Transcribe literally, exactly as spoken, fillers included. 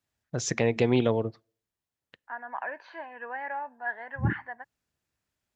بس كانت جميلة برضه. انا ما قريتش رواية رعب غير واحدة بس،